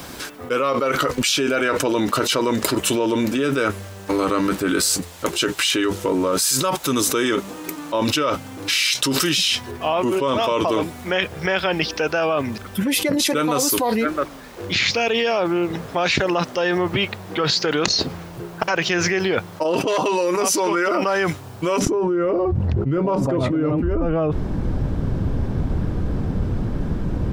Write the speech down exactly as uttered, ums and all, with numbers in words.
Beraber bir şeyler yapalım, kaçalım, kurtulalım diye de Allah rahmet eylesin. Yapacak bir şey yok vallahi. Siz ne yaptınız dayı? Amca. Şşş Tufiş. Abi Tufan, ne pardon. yapalım? Me mekanikte devam ediyor. Tufiş kendi şöyle bağlısı var diyeyim. İşler iyi abi. Maşallah dayımı bir gösteriyoruz. Herkes geliyor. Allah Allah nasıl Maskotun oluyor? Dayım. Nasıl oluyor? Ne maskotunu yapıyor?